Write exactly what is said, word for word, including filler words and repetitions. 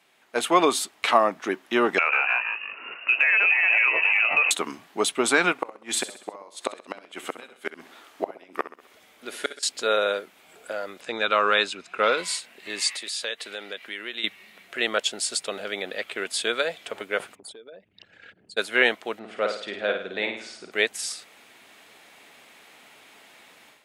as well as current drip irrigation system, was presented by New South Wales State Manager for Netafim, Wayne Ingram. The first uh, um, thing that I raised with growers is to say to them that we really pretty much insist on having an accurate survey, topographical survey. So it's very important for us to have the lengths, the breadths,